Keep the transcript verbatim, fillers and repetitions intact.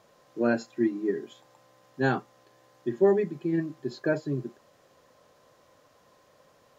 the last three years. Now, before we begin discussing the